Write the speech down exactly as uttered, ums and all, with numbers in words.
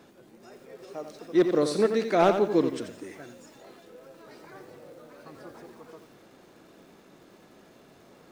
ये प्रश्नटी काहाकू करूचंती?